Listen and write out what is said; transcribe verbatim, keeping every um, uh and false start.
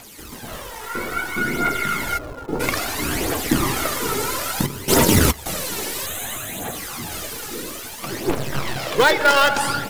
Right, lads!